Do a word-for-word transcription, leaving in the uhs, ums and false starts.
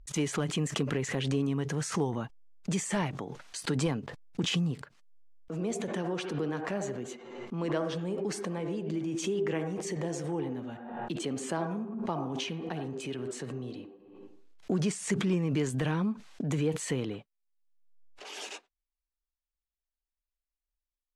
в связи с латинским происхождением этого слова. Disciple – студент, ученик. Вместо того, чтобы наказывать, мы должны установить для детей границы дозволенного и тем самым помочь им ориентироваться в мире. У дисциплины без драм две цели.